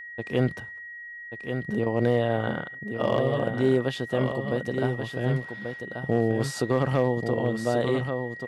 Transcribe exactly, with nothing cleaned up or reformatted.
لك انت لك انت دي اغنية. دي اه دي اغنية يا باشا تعمل اه كوباية دي يا القهوة، باشا فاهم، تعمل كوباية القهوة، فاهم، والسيجارة، وتقعد بقى ايه والسيجارة